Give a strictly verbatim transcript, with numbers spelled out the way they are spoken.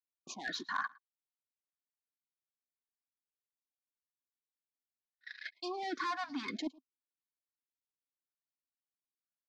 现在是他，因为他的脸就